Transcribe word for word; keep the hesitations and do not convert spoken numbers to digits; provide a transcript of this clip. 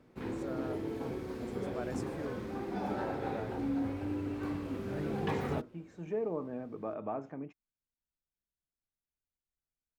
Essa, essa parece filme. O que isso gerou, né? Basicamente